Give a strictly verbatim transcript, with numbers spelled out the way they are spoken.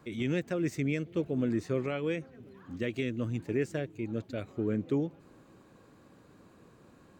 Y en un establecimiento como el Liceo Rahue, ya que nos interesa que nuestra juventud